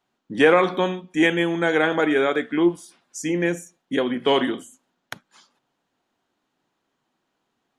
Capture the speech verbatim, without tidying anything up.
Geraldton tiene una gran variedad de clubs, cines y auditorios.